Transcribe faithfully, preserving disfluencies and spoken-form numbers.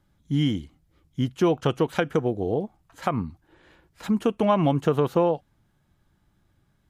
이. 이쪽 저쪽 살펴보고 삼. 삼 초 동안 멈춰서서